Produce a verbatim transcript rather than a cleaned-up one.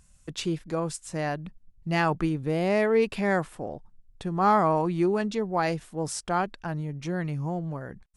The chief ghost said, "Now be very careful. Tomorrow you and your wife will start on your journey homeward.